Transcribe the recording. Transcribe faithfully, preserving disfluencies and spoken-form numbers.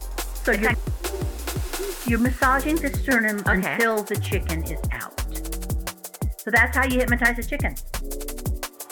So you're, you're massaging the sternum okay. until the chicken is out. So that's how you hypnotize a chicken.